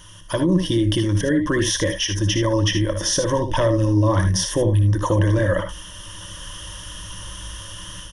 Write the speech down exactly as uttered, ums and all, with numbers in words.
I will here give a very brief sketch of the geology of the several parallel lines forming the Cordillera.